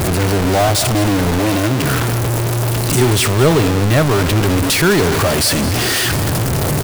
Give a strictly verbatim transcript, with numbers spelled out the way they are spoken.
have ever lost money or went under, it was really never due to material pricing.